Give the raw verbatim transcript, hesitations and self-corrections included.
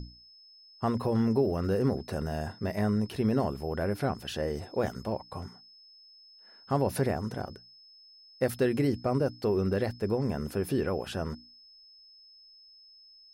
Han kom gående emot henne med en kriminalvårdare framför sig och en bakom. Han var förändrad. Efter gripandet och under rättegången för fyra år sedan